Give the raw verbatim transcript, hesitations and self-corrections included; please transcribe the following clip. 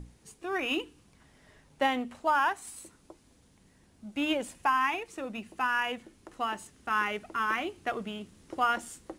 is three. Then plus b is five, so it would be five plus five i. That would be plus